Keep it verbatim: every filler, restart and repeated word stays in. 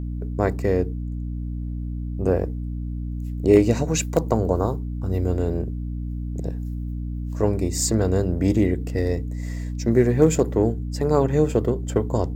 막 이렇게 네 얘기하고 싶었던 거나 아니면은 네 그런 게 있으면은 미리 이렇게 준비를 해오셔도 생각을 해오셔도 좋을 것 같아요.